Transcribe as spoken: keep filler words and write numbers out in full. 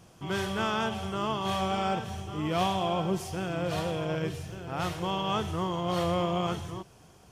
من النار یا حسین امانان